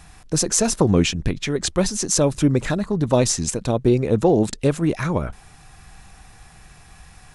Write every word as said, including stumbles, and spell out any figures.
The successful motion picture expresses itself through mechanical devices that are being evolved every hour.